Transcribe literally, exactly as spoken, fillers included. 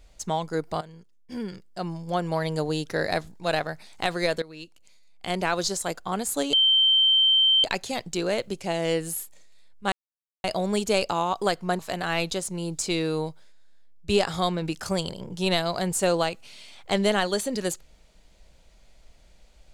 small group on um, one morning a week or ev- whatever, every other week. And I was just like, honestly, I can't do it because my, my only day off, like month, and I just need to be at home and be cleaning, you know? And so like, and then I listened to this